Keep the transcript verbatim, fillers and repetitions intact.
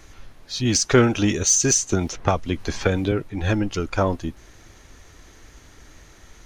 She is currently Assistant Public Defender in Hemingway County.